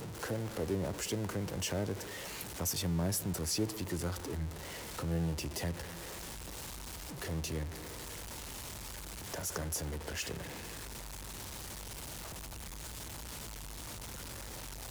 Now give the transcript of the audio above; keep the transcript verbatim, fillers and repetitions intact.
könnt, bei dem ihr abstimmen könnt, entscheidet, was euch am meisten interessiert. Wie gesagt, im Community-Tab könnt ihr das Ganze mitbestimmen.